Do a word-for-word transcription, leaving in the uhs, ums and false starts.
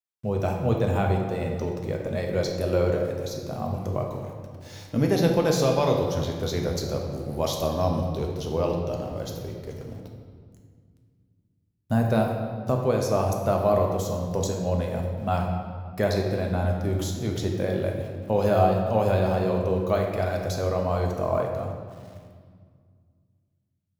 muita, muiden hävittäjien tutkia, että ne ei yleensäkään löydä edes sitä ammuttavaa kohdetta. No miten se kone saa varoituksen sitten siitä, että sitä vastaan on ammuttu, jotta se voi aloittaa nämä väistöliikkeet? Näitä tapoja saada tämä varoitus on tosi monia. Mä käsittelen näin nyt yks, yksitellen. Ohjaaja, ohjaajahan joutuu kaikkia näitä seuraamaan yhtä aikaa.